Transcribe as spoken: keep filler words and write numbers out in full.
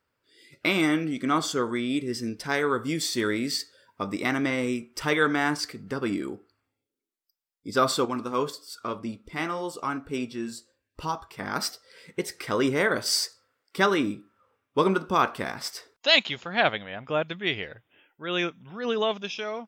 And you can also read his entire review series of the anime Tiger Mask W. He's also one of the hosts of the Panels on Pages Popcast. It's Kelly Harris. Kelly, welcome to the podcast. Thank you for having me. I'm glad to be here. Really, really love the show.